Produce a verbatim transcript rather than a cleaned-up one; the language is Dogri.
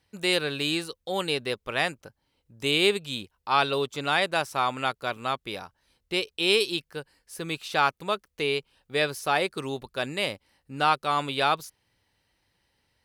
दे रिलीज होने दे परैंत्त, देव गी आलोचनाएं दा सामना करना पेआ ते एह् इक समीक्षात्मक ते व्यावसायिक रूप कन्नै नाकामयाब